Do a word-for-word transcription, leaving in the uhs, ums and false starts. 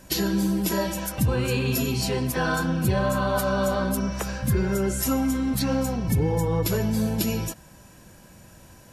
正在回旋荡漾，歌颂着我们的